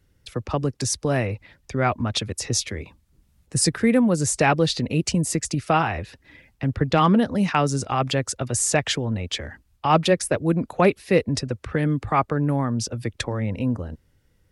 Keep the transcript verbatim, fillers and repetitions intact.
for public display throughout much of its history. The secretum was established in eighteen sixty-five and predominantly houses objects of a sexual nature, objects that wouldn't quite fit into the prim, proper norms of Victorian England.